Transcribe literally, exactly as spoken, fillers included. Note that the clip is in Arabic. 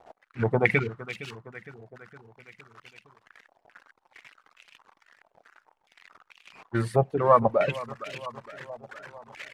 ده كده كده كده كده كده كده كده كده كده كده كده كده. بالظبط، اللي هو ما بقاش